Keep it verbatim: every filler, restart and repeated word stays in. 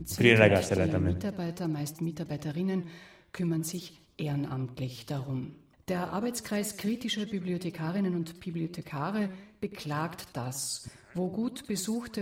Mitarbeiter, meist Mitarbeiterinnen, kümmern sich ehrenamtlich darum. Der Arbeitskreis kritischer Bibliothekarinnen und Bibliothekare beklagt das, wo gut besuchte